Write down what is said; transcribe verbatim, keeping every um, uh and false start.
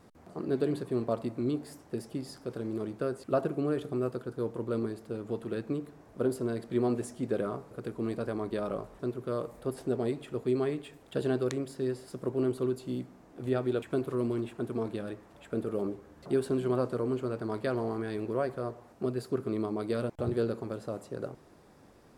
Ne dorim să fim un partid mixt, deschis către minorități. La Târgu Mureș, deocamdată, cred că o problemă este votul etnic. Vrem să ne exprimăm deschiderea către comunitatea maghiară, pentru că toți suntem aici, locuim aici. Ceea ce ne dorim să, să propunem soluții viabile și pentru români, și pentru maghiari, și pentru romi. Eu sunt jumătate român, jumătate maghiar, mama mea e unguroaică, mă descurc în limba maghiară la nivel de conversație, da.